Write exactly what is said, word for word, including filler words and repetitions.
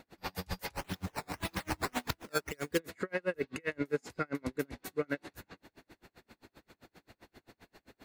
Okay, I'm going to try that again. This time I'm going to run it